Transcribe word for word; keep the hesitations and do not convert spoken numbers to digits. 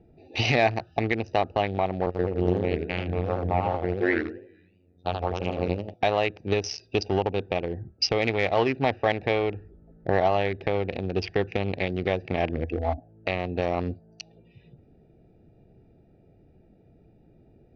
Yeah, I'm gonna stop playing Modern Warfare two and Modern Warfare three. Unfortunately, I like this just a little bit better. So anyway, I'll leave my friend code or ally code in the description, and you guys can add me if you want. And um,